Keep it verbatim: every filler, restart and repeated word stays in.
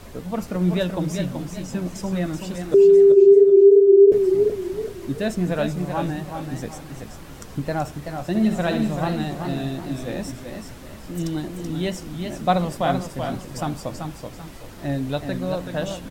Po prostu robi wielką, wielką, sumujemy wszystko, wszystko, wszystko. I to jest niezrealizowany zysk. I teraz ten niezrealizowany zysk jest, jest bardzo słaby sam w sobie. Dlatego też